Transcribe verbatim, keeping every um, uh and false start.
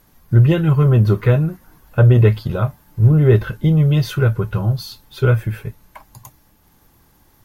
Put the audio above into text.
Le bienheureux Mezzocane, abbé d'Aquila, voulut être inhumé sous la potence, cela fut fait.